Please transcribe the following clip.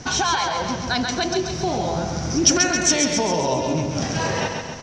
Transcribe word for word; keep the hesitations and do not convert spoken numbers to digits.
Child, I'm twenty-four. twenty-four.